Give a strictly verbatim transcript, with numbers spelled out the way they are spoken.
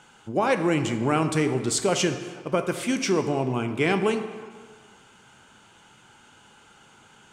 wide-ranging roundtable discussion about the future of online gambling,